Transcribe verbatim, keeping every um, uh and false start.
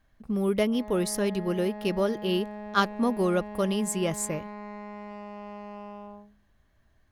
মূৰ দাঙি পৰিচয় দিবলৈ কেৱল এই আত্মগৌৰৱকণেই যি আছে